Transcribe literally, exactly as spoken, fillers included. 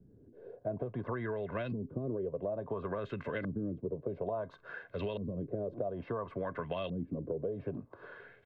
And fifty-three-year-old Randall Connery of Atlantic was arrested for interference with official acts, as well as on a Cass County Sheriff's warrant for violation of probation.